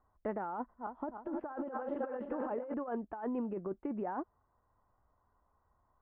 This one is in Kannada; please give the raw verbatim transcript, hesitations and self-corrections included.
ಕಟ್ಟಡ ಹತ್ತು ಸಾವಿರ ವರ್ಷಗಳಷ್ಟು ಹಳೇದು ಅಂತ ನಿಮ್ಗೆ ಗೊತ್ತಿದ್ಯಾ?